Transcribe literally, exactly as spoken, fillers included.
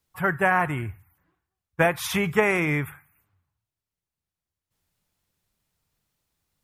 her daddy that she gave